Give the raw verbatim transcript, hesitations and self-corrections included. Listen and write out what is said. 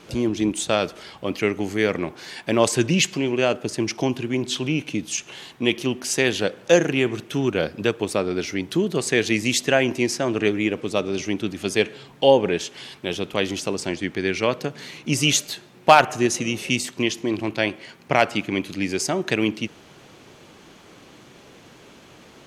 Tínhamos endossado ao anterior governo a nossa disponibilidade para sermos contribuintes líquidos naquilo que seja a reabertura da Pousada da Juventude, ou seja, existirá a intenção de reabrir a Pousada da Juventude e fazer obras nas atuais instalações do I P D J. Existe parte desse edifício que neste momento não tem praticamente utilização, que era um